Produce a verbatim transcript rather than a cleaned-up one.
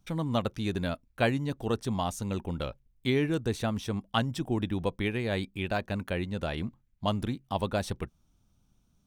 മോഷണം നടത്തിയതിന് കഴിഞ്ഞ കുറച്ച് മാസങ്ങൾ കൊണ്ട് ഏഴ് ദശാംശം അഞ്ച് കോടി രൂപ പിഴയായി ഈടാക്കാൻ കഴിഞ്ഞതായും മന്ത്രി അവകാശപ്പെട്ടു